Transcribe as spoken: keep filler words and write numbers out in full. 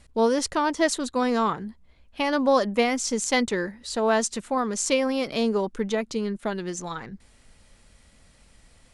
While this contest was going on, Hannibal advanced his center so as to form a salient angle projecting in front of his line.